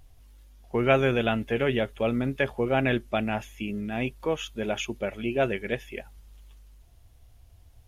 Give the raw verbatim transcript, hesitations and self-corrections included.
Juega de delantero y actualmente juega en el Panathinaikos de la Superliga de Grecia.